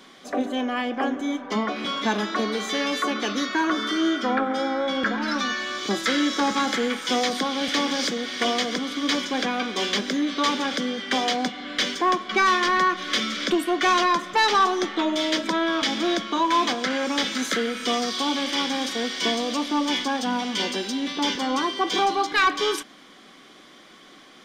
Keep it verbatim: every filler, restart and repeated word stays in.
Spesen ai bandito, carácter licencia que di contigo. Pasito a pasito, suave suavecito, vamos despegando poquito a poquito. Toca tus lugares favoritos, favorito, pero exquisito, suave suavecito, vamos despegando poquito, te vas a provocar tus